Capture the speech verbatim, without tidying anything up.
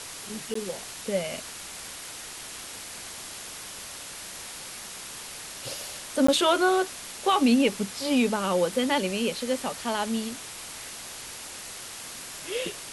阻止我。对。怎么说呢？挂名也不至于吧，我在那里面也是个小卡拉咪。